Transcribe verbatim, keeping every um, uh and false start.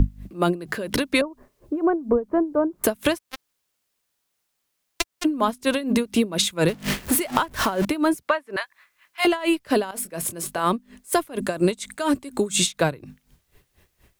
منٛگنہٕ خٲطرٕ پیوٚو یِمن بٲژن دۄن سفرس ماسٹرن دِیُت یہِ مشورٕ زِ اتھ حالتہِ منٛز پزِ نہٕ ہلایہ خلاس گژھنس تام سفر کرنٕچ کانٛہہ تہِ کوٗشش کرٕنۍ۔